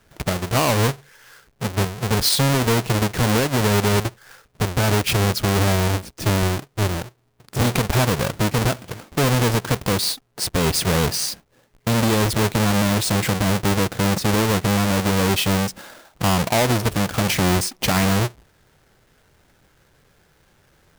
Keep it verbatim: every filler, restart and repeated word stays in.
by the dollar. But the, the sooner they can become regulated, the better chance we have to, you know, to be competitive. Be competitive. Well, I think there's a crypto s- space race. India is working on their central bank digital currency. They're working on regulations. Um, all these different countries, China,